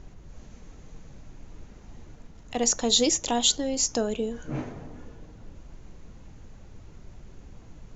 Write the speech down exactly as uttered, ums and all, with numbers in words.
расскажи страшную историю